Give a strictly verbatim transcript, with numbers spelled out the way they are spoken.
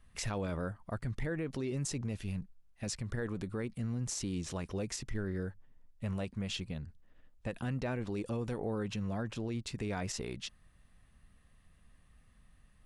however, are comparatively insignificant as compared with the great inland seas like Lake Superior and Lake Michigan, that undoubtedly owe their origin largely to the Ice Age.